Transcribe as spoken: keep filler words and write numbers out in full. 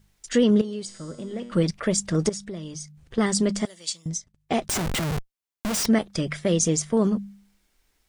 Extremely useful in liquid crystal displays, plasma televisions, et cetera. The smectic phases form